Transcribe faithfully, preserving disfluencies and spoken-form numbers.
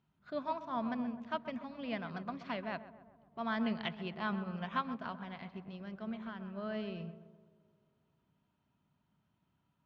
คือห้องซ้อมมัน ถ้าเป็นห้องเรียนอะ มันต้องใช้แบบประมาณ หนึ่ง อาทิตย์อะมึง แล้วถ้ามึงจะเอาภายในอาทิตย์นี้มันก็ไม่ทันเว้ย